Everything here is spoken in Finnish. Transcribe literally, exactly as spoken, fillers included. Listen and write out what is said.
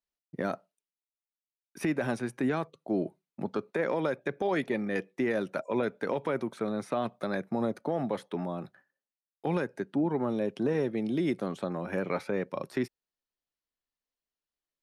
Ja siitähän se sitten jatkuu, mutta te olette poikenneet tieltä, olette opetuksellinen saattaneet monet kompastumaan, olette turmelleet Leevin liiton, sanoi herra Sebaot. Siis